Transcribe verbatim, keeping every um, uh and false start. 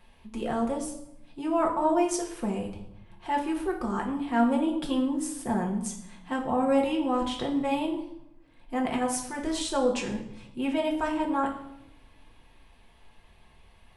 The eldest, you are always afraid. Have you forgotten how many kings' sons have already watched in vain? And as for this soldier, even if I had not